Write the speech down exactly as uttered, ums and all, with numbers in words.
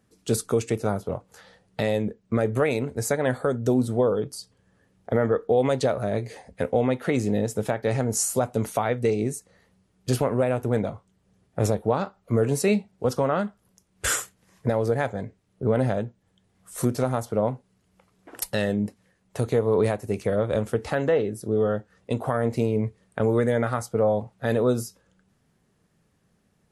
just go straight to the hospital. And my brain, the second I heard those words, I remember all my jet lag and all my craziness, the fact that I haven't slept in five days, just went right out the window. I was like, what? Emergency? What's going on? And that was what happened. We went ahead, flew to the hospital, and took care of what we had to take care of. And for ten days, we were in quarantine, and we were there in the hospital. And it was